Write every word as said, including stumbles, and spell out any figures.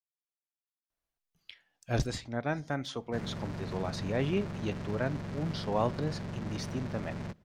Es designaran tant suplents com titulars hi hagi i actuaran uns o altres indistintament.